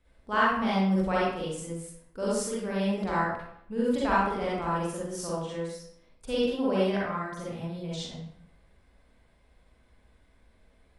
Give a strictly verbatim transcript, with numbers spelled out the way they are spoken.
Black men with white faces, ghostly gray in the dark, moved about the dead bodies of the soldiers, taking away their arms and ammunition.